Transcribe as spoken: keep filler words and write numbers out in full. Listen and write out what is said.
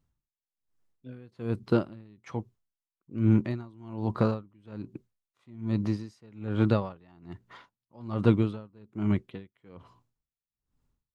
Evet, evet, da, e, çok m, en az Marvel o kadar güzel film ve dizi serileri de var yani. Onları da göz ardı etmemek gerekiyor.